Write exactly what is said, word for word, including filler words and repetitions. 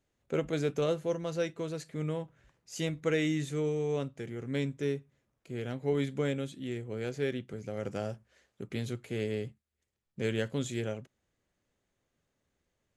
Pero pues de todas formas hay cosas que uno siempre hizo anteriormente que eran hobbies buenos y dejó de hacer y pues la verdad yo pienso que debería considerar